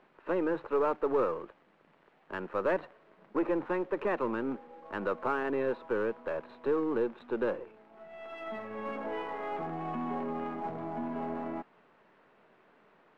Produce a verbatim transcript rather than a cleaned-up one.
famous throughout the world. And for that, we can thank the cattlemen and the pioneer spirit that still lives today.